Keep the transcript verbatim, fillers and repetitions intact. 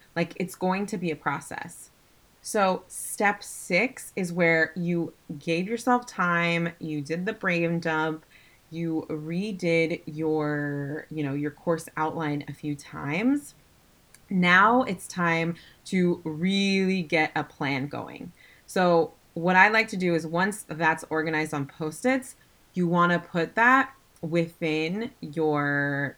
Like, it's going to be a process. So step six is where you gave yourself time, you did the brain dump, you redid your, you know, your course outline a few times. Now it's time to really get a plan going. So what I like to do is once that's organized on Post-its, you want to put that within your